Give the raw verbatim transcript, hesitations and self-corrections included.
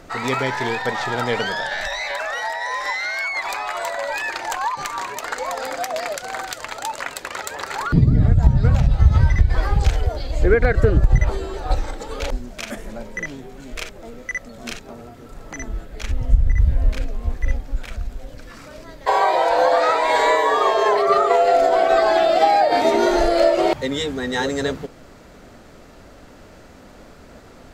പുതിയ ബാച്ചിൽ പരിശീലനം നേടുന്നത്. എനിക്ക് ഞാനിങ്ങനെ